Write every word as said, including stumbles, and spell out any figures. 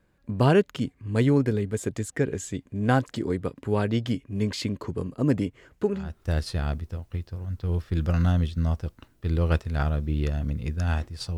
ꯚꯥꯔꯠꯀꯤ ꯃꯌꯣꯜꯗ ꯂꯩꯕ ꯁꯠꯇꯤꯁꯒꯔ ꯑꯁꯤ ꯅꯥꯠꯀꯤ ꯑꯣꯏꯕ ꯄꯨꯋꯥꯔꯤꯒꯤ ꯅꯤꯡꯁꯤꯡ ꯈꯨꯚꯝ ꯑꯃꯗꯤ ꯄꯨꯛꯅꯤꯡ التاسعة بتوقيت تورونتو في البرنامج الناطق باللغة العربية من إذاعة صوت